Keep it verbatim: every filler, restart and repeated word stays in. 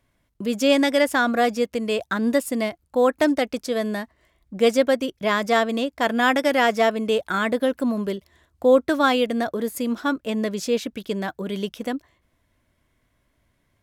വിജയനഗര സാമ്രാജ്യത്തിൻ്റെ അന്തസ്സിന് കോട്ടം തട്ടിച്ചുവെന്ന് ഗജപതി രാജാവിനെ കർണാടക രാജാവിൻ്റെ ആടുകൾക്ക് മുമ്പിൽ കോട്ടുവായിടുന്ന ഒരു സിംഹം എന്ന് വിശേഷിപ്പിക്കുന്ന ഒരു ലിഖിതം